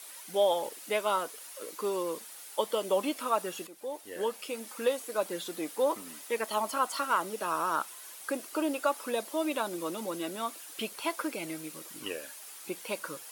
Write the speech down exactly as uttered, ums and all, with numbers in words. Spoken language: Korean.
뭐 내가 그 어떤 놀이터가 될 수도 있고 예. 워킹 플레이스가 될 수도 있고 음. 그러니까 자동차가 차가 아니다. 그, 그러니까 플랫폼이라는 거는 뭐냐면 빅테크 개념이거든요. 예. 빅테크.